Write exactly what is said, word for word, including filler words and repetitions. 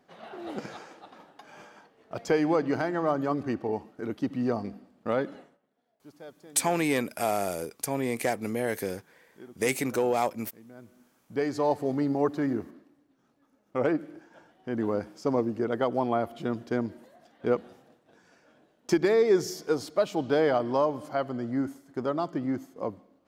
I tell you what, you hang around young people, it'll keep you young, right? Just have ten Tony and uh, Tony and Captain America, they can go out and. Amen. Days off will mean more to you, right? Anyway, some of you get. I got one laugh, Jim, Tim. Yep. Today is a special day. I love having the youth because they're not the youth of